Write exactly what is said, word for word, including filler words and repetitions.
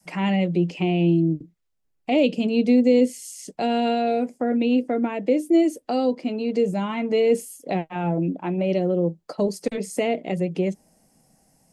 kind of became, hey, can you do this uh, for me, for my business? Oh, can you design this? Um, I made a little coaster set as a gift